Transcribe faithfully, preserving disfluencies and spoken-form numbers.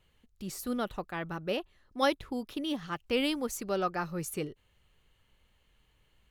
Tissue নথকাৰ বাবে মই থুখিনি হাতেৰেই মচিব লগা হৈছিল।